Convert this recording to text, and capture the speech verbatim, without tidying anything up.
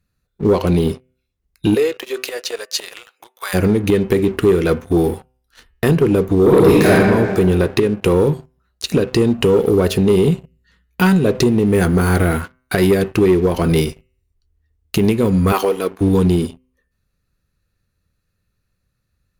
woko ni lee ducu ki acel acel gukwero ni gin pe gitweyo labwor, ento labwor i kare ma openyo latin to, ci latin to owacho ni an latini me amara aya tweyo woko ni. Kiniga omako labwor ni